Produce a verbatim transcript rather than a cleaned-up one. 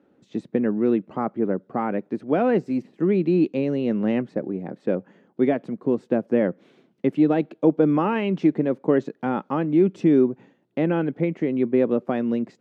It's just been a really popular product, as well as these three D alien lamps that we have. So we got some cool stuff there. If you like Open Minds, you can, of course, uh, on YouTube and on the Patreon, you'll be able to find links